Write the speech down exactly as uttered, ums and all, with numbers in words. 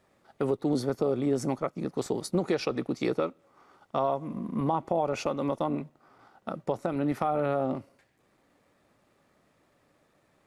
e votuesve të Lidhjes Demokratike të Kosovës. Nuk e shoh diku tjetër. Ma parë shoh, domethënë, po them në një farë